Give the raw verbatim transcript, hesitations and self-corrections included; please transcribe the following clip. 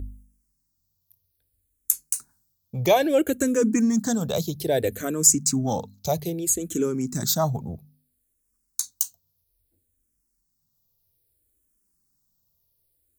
Ganuwar katangar birnin Kano da ake kira da Kano City Wall ta kai nisan kilomita sha huɗu.